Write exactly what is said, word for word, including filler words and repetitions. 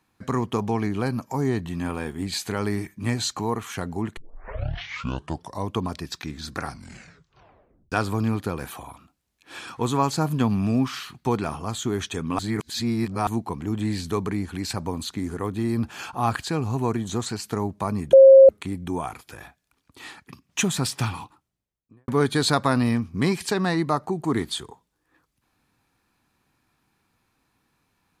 Prv to boli len ojedinelé výstrely, neskôr však guľky šiatok automatických zbraní. Zazvonil telefón. Ozval sa v ňom muž, podľa hlasu ešte mladý, zvukom ľudí z dobrých lisabonských rodín a chcel hovoriť so sestrou pani d***ky Duarte. Čo sa stalo? Nebojte sa, pani, my chceme iba kukuricu.